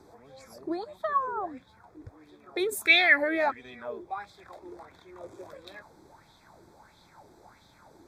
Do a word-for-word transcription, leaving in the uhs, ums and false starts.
Squeak film. Be scared. Hurry up.